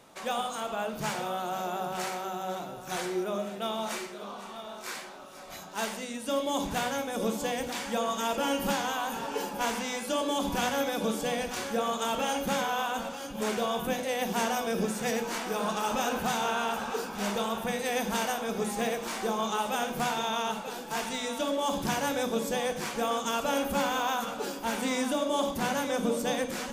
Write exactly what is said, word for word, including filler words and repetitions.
یا ابوالفضل خیر الناس عزیز و محترم حسین یا ابوالفضل عزیز و محترم حسین یا ابوالفضل مدافع حرم حسین یا ابوالفضل مدافع حرم حسین یا ابوالفضل عزیز و محترم حسین یا ابوالفضل عزیز و محترم حسین